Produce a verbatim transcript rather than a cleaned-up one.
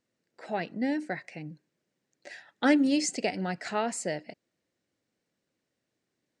Quite nerve-wracking. I'm used to getting my car serviced